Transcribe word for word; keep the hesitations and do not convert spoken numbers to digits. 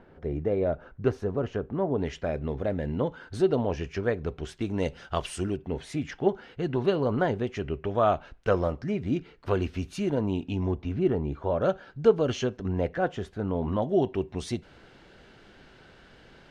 идея да се вършат много неща едновременно, за да може човек да постигне абсолютно всичко, е довела най-вече до това талантливи, квалифицирани и мотивирани хора да вършат некачествено много от относително